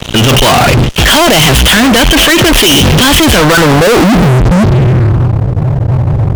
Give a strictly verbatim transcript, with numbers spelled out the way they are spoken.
Apply. Coda has turned up the frequency. Buses are running low.